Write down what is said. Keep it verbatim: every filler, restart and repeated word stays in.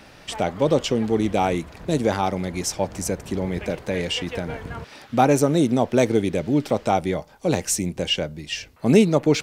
Badacsonyból idáig negyvenhárom egész hat kilométert teljesítenek. Bár ez a négy nap legrövidebb ultratávja, a legszintesebb is. A négy napos